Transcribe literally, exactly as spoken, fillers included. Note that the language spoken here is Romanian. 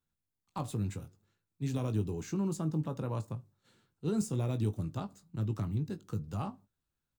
Absolut niciodată. Nici la Radio douăzeci și unu nu s-a întâmplat treaba asta. Însă la Radio Contact, mi-aduc aminte că da,